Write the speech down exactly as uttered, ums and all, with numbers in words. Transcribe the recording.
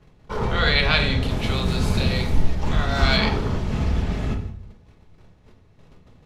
Alright, how do you control this thing? Alright.